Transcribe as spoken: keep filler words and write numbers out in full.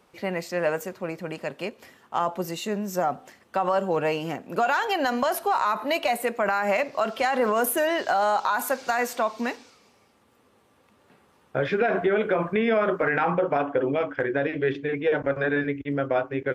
देख रहे हैं नेशनल लेवल से थोड़ी थोड़ी करके पोजीशंस कवर हो रही हैं। गौरांग, इन नंबर्स को आपने कैसे पढ़ा है और क्या रिवर्सल आ सकता है स्टॉक में? हर्षदा, केवल कंपनी और परिणाम पर बात करूंगा, खरीदारी बेचने की या बने रहने की मैं बात नहीं कर